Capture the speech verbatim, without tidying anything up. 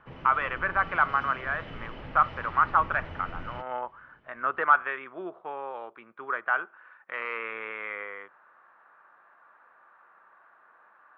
A ver, es verdad que las manualidades me gustan, pero más a otra escala, no, no temas de dibujo o pintura y tal. Eh...